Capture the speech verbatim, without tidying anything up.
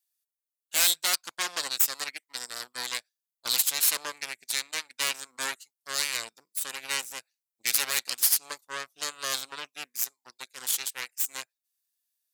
Yani daha kapanmadan insanlar gitmeden abi böyle alışveriş yapmam gerekeceğinden giderdim Burger King falan yerdim. Sonra biraz da gece belki atıştırmak falan filan lazım olur diye bizim buradaki alışveriş merkezine